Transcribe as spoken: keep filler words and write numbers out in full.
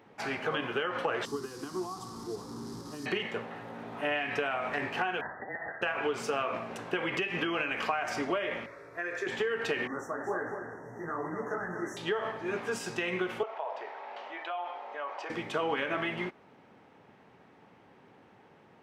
So you come into their place where they had never lost before and beat them. And, uh, and kind of that was, uh, that we didn't do it in a classy way. And it's just irritating. It's like, wait, wait, you know, when you come into this, you're, this is a dang good football team. You don't, you know, tippy toe in. I mean, you